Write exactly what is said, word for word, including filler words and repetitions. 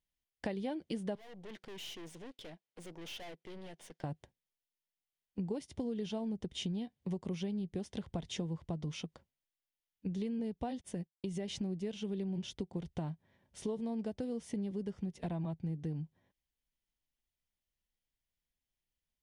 Кальян издавал булькающие звуки, заглушая пение цикад. Гость полулежал на топчине в окружении пестрых парчевых подушек. Длинные пальцы изящно удерживали мундштук у рта, словно он готовился не выдохнуть ароматный дым.